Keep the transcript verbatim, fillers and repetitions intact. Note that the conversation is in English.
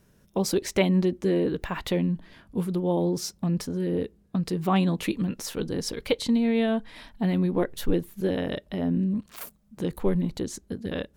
Also extended the, the pattern over the walls onto the onto vinyl treatments for the sort of kitchen area, and then we worked with the um, the coordinators, the